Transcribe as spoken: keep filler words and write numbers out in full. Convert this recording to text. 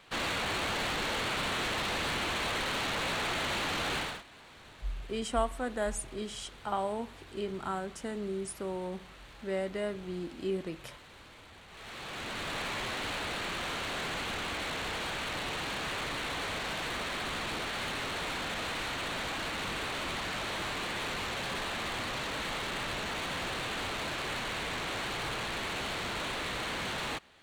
Ich hoffe, dass ich auch im Alter nie so werde wie Erik.